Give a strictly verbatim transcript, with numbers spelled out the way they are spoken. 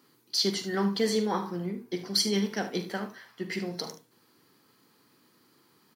qui est une langue quasiment inconnue et considérée comme éteinte depuis longtemps.